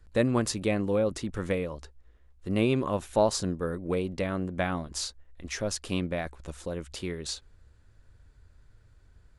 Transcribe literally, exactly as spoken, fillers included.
Then once again loyalty prevailed. The name of Felsenburgh weighed down the balance, and trust came back with a flood of tears.